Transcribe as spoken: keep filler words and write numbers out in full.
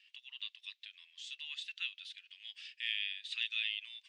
ところだとかっていうのも出動はしてたようですけれども、えー、災害の